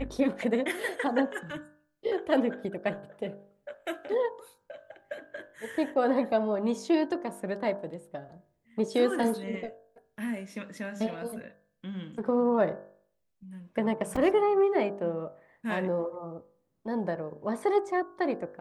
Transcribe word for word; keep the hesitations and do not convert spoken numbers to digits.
記憶で話す。タヌキとか言って。結構なんかもうに周とかするタイプですか？ に 周そうでさんす周とか。ね。はい、し、します、します。えうー、すん。ごい。なんか、なんかそれぐらい見ないと、あはい。の、なんだろう、忘れちゃったりとか、